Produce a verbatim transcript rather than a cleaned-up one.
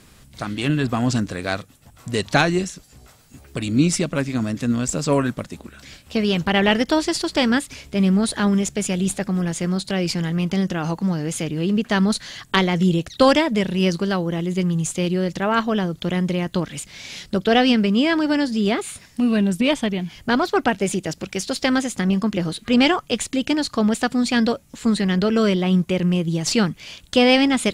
también les vamos a entregar detalles, primicia prácticamente nuestra sobre el particular. Qué bien, para hablar de todos estos temas tenemos a un especialista como lo hacemos tradicionalmente en el trabajo como debe ser. Y hoy invitamos a la directora de riesgos laborales del Ministerio del Trabajo, la doctora Andrea Torres. Doctora, bienvenida, muy buenos días. Muy buenos días, Ariana. Vamos por partecitas porque estos temas están bien complejos. Primero, explíquenos cómo está funcionando, funcionando lo de la intermediación. ¿Qué deben hacer